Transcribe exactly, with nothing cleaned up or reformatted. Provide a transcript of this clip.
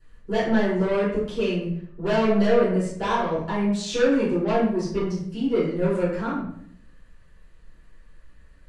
Let my lord the king well know in this battle I am surely the one who has been defeated and overcome."